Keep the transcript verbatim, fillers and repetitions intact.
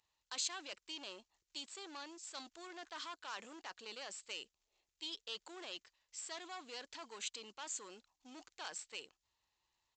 अशा व्यक्तीने तिचे मन संपूर्णतः काढून टाकलेले असते. ती एकूण एक सर्व व्यर्थ गोष्टींपासून मुक्त असते.